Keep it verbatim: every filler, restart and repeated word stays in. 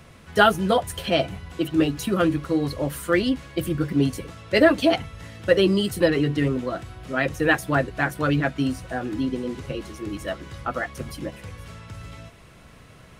does not care if you made two hundred calls or free if you book a meeting. They don't care, but they need to know that you're doing the work, right? So that's why that's why we have these um, leading indicators and these um, other activity metrics.